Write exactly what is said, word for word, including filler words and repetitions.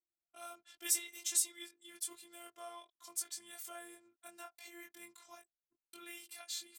Um, but it's interesting you, you were talking there about contacting the F A and, and that period being quite bleak actually